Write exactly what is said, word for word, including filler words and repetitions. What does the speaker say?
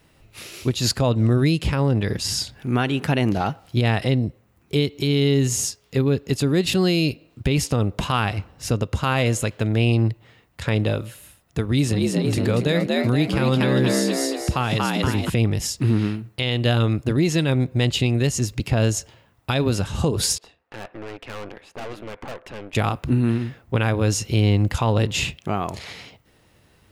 which is called Marie Calendars. Marie Calendar? Yeah, and it is, it was, it's originally based on pie. So the pie is like the main kind of the reason, reason to, go, to there. go there. Marie, Marie Callender's, Callender's pie, pie is pretty pie. famous. Mm-hmm. And um, the reason I'm mentioning this is because I was a host at Marie Callender's. That was my part-time job mm-hmm. when I was in college. Wow.